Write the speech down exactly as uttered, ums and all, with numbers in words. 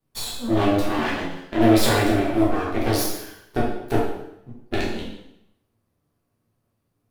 one time, and then we started doing Uber because the, the